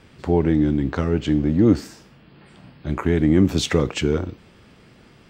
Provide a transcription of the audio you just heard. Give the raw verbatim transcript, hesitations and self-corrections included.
Supporting and encouraging the youth and creating infrastructure